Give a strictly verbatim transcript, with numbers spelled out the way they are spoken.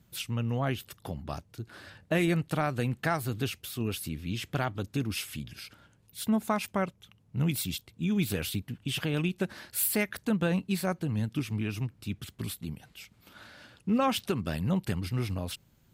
manuais de combate, a entrada em casa das pessoas civis para abater os filhos. Isso não faz parte, não existe. E o exército israelita segue também exatamente os mesmos tipos de procedimentos. Nós também não temos nos nossos